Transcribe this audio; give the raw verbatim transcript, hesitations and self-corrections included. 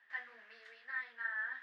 แต่หนูมีวินัยนะ